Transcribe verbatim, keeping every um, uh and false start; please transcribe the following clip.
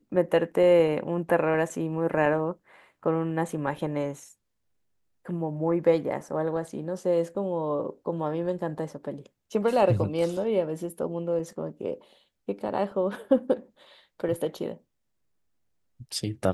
meterte un terror así muy raro con unas imágenes como muy bellas o algo así, no sé, es como, como a mí me encanta esa peli. Siempre la recomiendo y a veces todo el mundo es como que, ¿qué carajo? Pero está chida. Sí,